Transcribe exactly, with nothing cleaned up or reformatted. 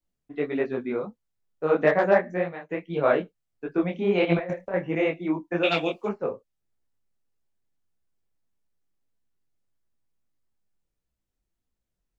টেবিলে যদিও। তো দেখা যাক যে ম্যাচে কি হয়। তো তুমি কি এই ম্যাচটা ঘিরে কি উত্তেজনা বোধ করছো?